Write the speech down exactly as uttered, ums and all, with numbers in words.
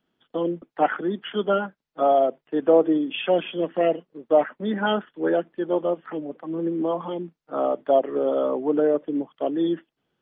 تخریب شده، تعداد شش نفر زخمی هست و یک تعداد از هموطنان ما هم در ولایات مختلف